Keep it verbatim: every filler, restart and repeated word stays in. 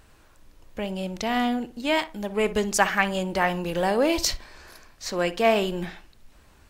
Bring him down, yeah, and the ribbons are hanging down below it. So again,